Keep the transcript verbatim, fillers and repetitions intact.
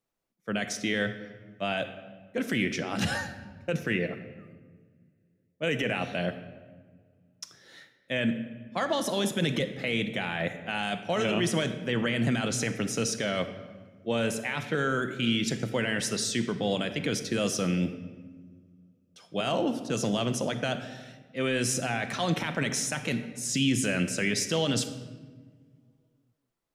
for next year. But good for you, John. Good for you. Way to get out there. And Harbaugh's always been a get paid guy. Uh, part yeah. of the reason why they ran him out of San Francisco was after he took the 49ers to the Super Bowl, and I think it was two thousand twelve, twenty eleven, something like that. It was uh, Colin Kaepernick's second season, so he was still in his